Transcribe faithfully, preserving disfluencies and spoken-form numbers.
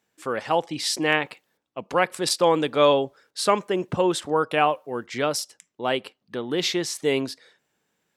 for a healthy snack, a breakfast on the go, something post-workout, or just like delicious things,